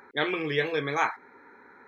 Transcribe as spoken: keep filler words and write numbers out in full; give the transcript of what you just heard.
งั้นมึงเลี้ยงเลยไหมล่ะ